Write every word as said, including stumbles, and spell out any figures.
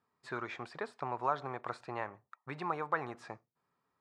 дезинфицирующим средством и влажными простынями. Видимо, я в больнице.